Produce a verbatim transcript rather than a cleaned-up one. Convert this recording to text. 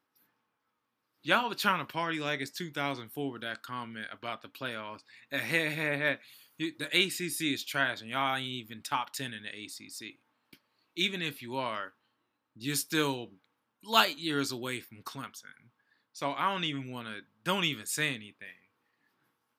Y'all were trying to party like it's two thousand four with that comment about the playoffs. Uh, hey, hey, hey. The A C C is trash, and y'all ain't even top ten in the A C C. Even if you are, you're still light years away from Clemson. So I don't even want to, don't even say anything.